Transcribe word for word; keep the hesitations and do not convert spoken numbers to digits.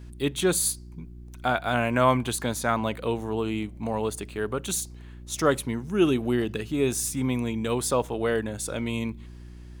it just, I, I know I'm just going to sound like overly moralistic here, but just strikes me really weird that he has seemingly no self-awareness. I mean,